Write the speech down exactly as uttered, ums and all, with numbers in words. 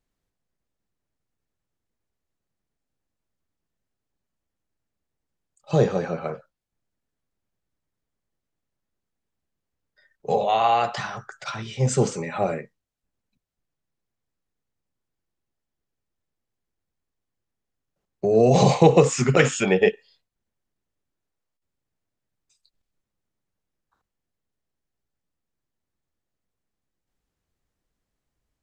はいはいはいはい。うわあ、た、大変そうですね。はい。おー、すごいっすね。